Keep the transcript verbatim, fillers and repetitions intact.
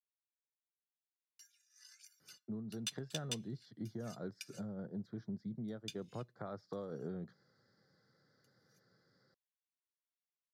Nun sind Christian und ich hier als äh, inzwischen siebenjährige Podcaster äh,